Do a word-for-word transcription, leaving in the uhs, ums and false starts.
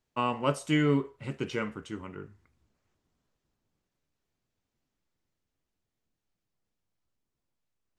Um, let's do hit the gym for two hundred.